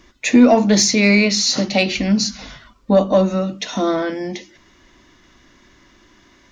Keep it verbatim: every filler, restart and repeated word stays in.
Two of the serious citations were overturned.